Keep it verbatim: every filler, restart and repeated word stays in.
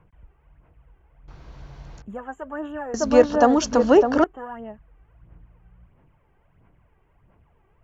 Я вас обожаю, Сбер, обожаю, потому что Сбер, вы потому крутая.